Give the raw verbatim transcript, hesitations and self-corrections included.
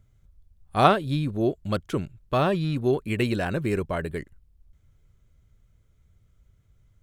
அ இ ஒ மற்றும் ப இ ஒ இடையிலான வேறுபாடுகள்.